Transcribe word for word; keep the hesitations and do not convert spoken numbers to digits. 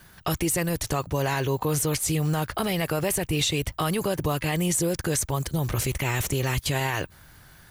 A tizenöt tagból álló konzorciumnak, amelynek a vezetését a Nyugat-Balkáni Zöld Központ Nonprofit Kft. Látja el.